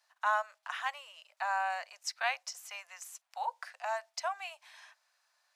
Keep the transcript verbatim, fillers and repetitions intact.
Um, honey, uh, it's great to see this book. Uh, tell me,